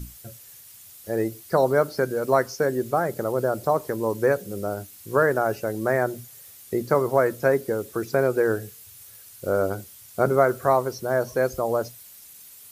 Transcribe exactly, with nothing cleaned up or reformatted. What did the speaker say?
And he called me up and said, I'd like to sell you the bank. And I went down and talked to him a little bit. And a very nice young man. He told me what it'd take, a percent of their uh, undivided profits and assets and all that